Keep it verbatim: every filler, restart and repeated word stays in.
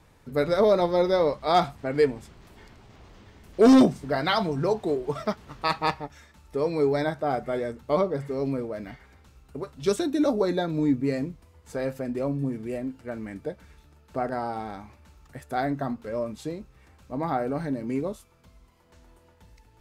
¿Perdemos o no perdemos? Ah, perdimos. Uf, ganamos, loco. Estuvo muy buena esta batalla. Ojo que estuvo muy buena. Yo sentí los Weyland muy bien. Se defendieron muy bien realmente. Para estar en campeón, ¿sí? Vamos a ver los enemigos.